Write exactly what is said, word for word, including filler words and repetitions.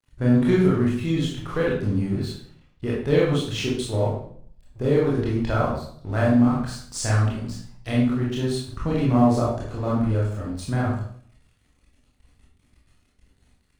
Vancouver refused to credit the news, yet there was the ship's log. There were the details, landmarks, soundings, anchorages twenty miles up the Columbia from its mouth.